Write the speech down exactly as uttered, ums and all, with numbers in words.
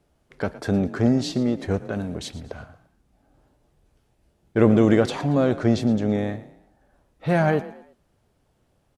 같은 근심이 되었다는 것입니다. 여러분들, 우리가 정말 근심 중에 해야 할